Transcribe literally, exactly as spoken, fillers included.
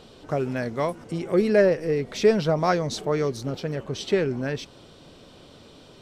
lokalnego i o ile księża mają swoje odznaczenia kościelne,